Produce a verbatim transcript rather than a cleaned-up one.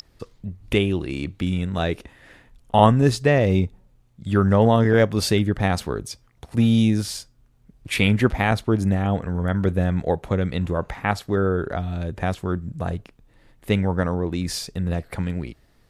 daily being like, on this day, you're no longer able to save your passwords. Please change your passwords now and remember them, or put them into our password, uh, password like thing we're going to release in the next coming week.